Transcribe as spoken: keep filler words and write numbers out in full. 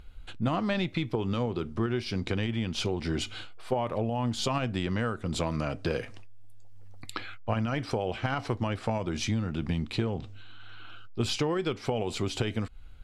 Not many people know that British and Canadian soldiers fought alongside the Americans on that day. By nightfall, half of my father's unit had been killed. The story that follows was taken